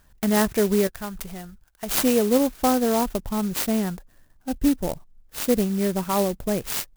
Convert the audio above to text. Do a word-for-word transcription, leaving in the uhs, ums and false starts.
and after we are come to him, I see a little farther off upon the sand a people sitting near the hollow place.